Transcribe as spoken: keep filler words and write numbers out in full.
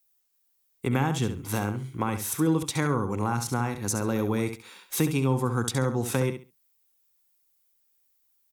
Imagine, then, my thrill of terror when last night, as I lay awake, thinking over her terrible fate,